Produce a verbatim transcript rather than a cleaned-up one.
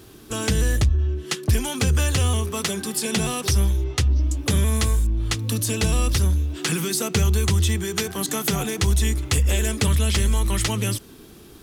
T'es mon bébé love, pas comme toutes ces lobes, hein. Mmh, toutes ces lobes, hein. Elle veut sa paire de Gucci, bébé pense qu'à faire les boutiques. Et elle aime quand je la j'aime quand je prends bien.